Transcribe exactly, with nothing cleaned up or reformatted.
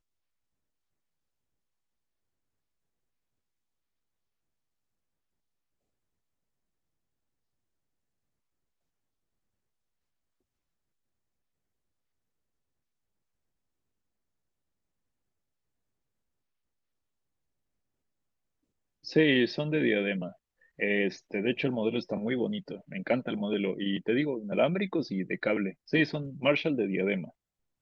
Sí, son de diadema. Este, de hecho, el modelo está muy bonito. Me encanta el modelo. Y te digo, inalámbricos y de cable. Sí, son Marshall de diadema.